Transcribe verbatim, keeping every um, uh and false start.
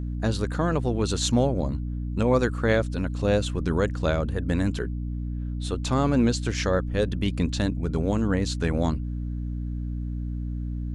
As the carnival was a small one, no other craft in a class with the Red Cloud had been entered, so Tom and Mister Sharp had to be content with the one race they won.